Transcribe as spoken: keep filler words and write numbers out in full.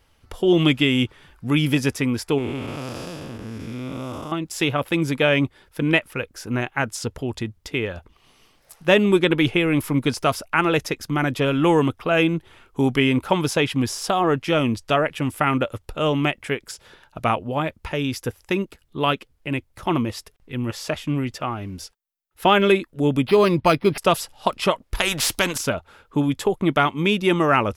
Paul McGee revisiting the story. To see how things are going for Netflix and their ad-supported tier. Then we're going to be hearing from Good Stuff's analytics manager Laura McLean, who will be in conversation with Sarah Jones, director and founder of Pearl Metrics, about why it pays to think like an economist in recessionary times. Finally, we'll be joined by Good Stuff's hotshot Paige Spencer, who will be talking about media morality